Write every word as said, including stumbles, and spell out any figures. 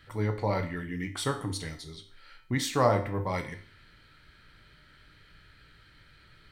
apply to your unique circumstances, we strive to provide